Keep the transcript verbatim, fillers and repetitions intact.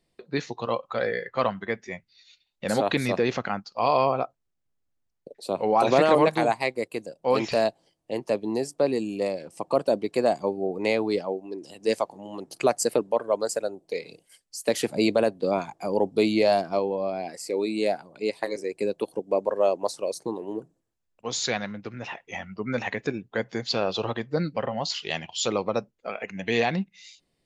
ضيف وكرا- ك- كرم بجد يعني. يعني صح ممكن صح يضيفك عنده. اه اه لا. صح. وعلى طب انا فكره اقول لك على برضو. حاجه كده، قول. انت انت بالنسبه لل فكرت قبل كده او ناوي او من اهدافك عموما تطلع تسافر بره مثلا، ت- تستكشف اي بلد اوروبيه او اسيويه او اي حاجه زي كده، تخرج بقى بره مصر اصلا عموما؟ بص يعني من ضمن الح... يعني من ضمن الحاجات اللي بجد نفسي ازورها جدا بره مصر، يعني خصوصا لو بلد اجنبيه يعني.